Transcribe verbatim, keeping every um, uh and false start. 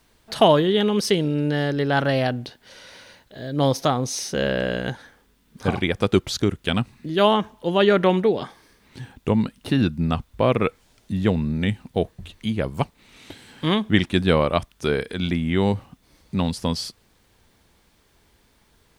tar ju genom sin eh, lilla räd eh, någonstans. Eh, ja. Retat upp skurkarna. Ja, och vad gör de då? De kidnappar Johnny och Eva. Mm. Vilket gör att eh, Leo någonstans